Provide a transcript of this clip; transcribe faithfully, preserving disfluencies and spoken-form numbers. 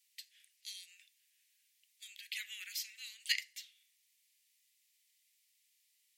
om, om du kan vara som vanligt.